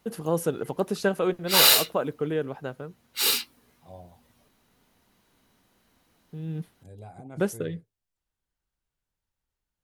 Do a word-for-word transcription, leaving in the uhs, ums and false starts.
فخلاص ال فقدت الشغف أوي إن أنا أقرأ للكلية لوحدها، فاهم؟ اه. إمم. لا انا بس في أيوه.